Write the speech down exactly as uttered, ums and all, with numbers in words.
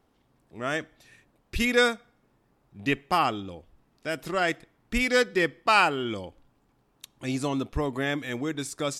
right? Peter de Palo. That's right, Peter de Palo. He's on the program, and we're discussing